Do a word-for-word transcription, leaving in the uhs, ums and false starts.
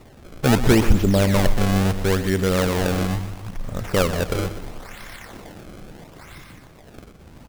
limitations of my mountain four gigabit I O M. Uh, sorry about that.